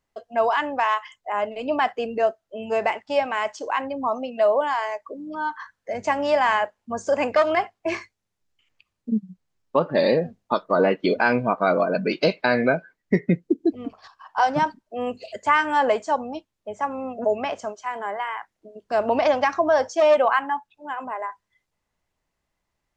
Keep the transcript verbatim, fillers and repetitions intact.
nấu ăn, và à, nếu như mà tìm được người bạn kia mà chịu ăn những món mình nấu là cũng uh, Trang nghĩ là một sự thành công đấy. Có thể hoặc gọi là chịu ăn hoặc là gọi là bị ép ăn đó. Ừ. Ờ nhá, Trang lấy chồng ấy, thế xong bố mẹ chồng Trang nói là bố mẹ chồng Trang không bao giờ chê đồ ăn đâu, lúc nào cũng bảo là